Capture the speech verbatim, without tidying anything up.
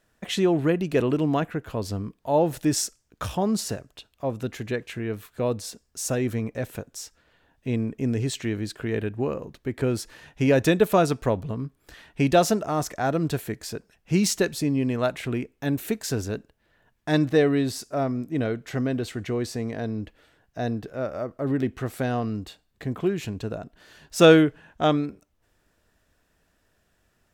actually already get a little microcosm of this concept of the trajectory of God's saving efforts in, in the history of his created world, because he identifies a problem. He doesn't ask Adam to fix it. He steps in unilaterally and fixes it. And there is, um, you know, tremendous rejoicing and and uh, a really profound conclusion to that. So um,